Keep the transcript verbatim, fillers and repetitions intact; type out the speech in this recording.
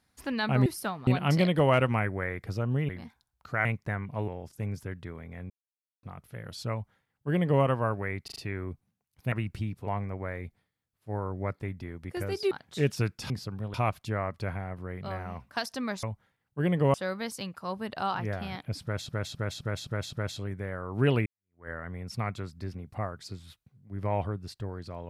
What's the number? I'm, so much. You know, I'm going to go out of my way because I'm really okay. crank them a little things they're doing and not fair. So we're going to go out of our way to thank people along the way for what they do because they do it's a t- some really tough job to have right oh, now. Customer so we're going to go service in COVID. Oh, I yeah, can't. Especially, especially, especially, especially there. Really, where I mean, it's not just Disney parks. It's, we've all heard the stories all